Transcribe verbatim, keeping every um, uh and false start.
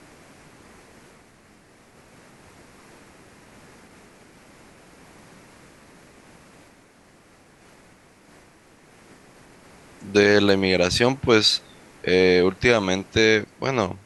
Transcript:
De la inmigración, pues eh, últimamente, bueno,